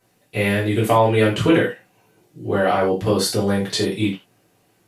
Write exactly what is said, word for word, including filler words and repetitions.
And you can follow me on Twitter, where I will post the link to each